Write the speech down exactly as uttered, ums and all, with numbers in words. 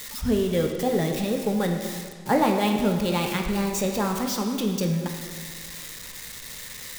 huy được cái lợi thế của mình. Ở Đài Loan thường thì đài a tê i sẽ cho phát sóng chương trình